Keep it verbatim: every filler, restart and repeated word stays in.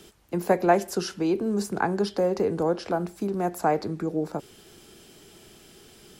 Im Vergleich zu Schweden müssen Angestellte in Deutschland viel mehr Zeit im Büro verbringen.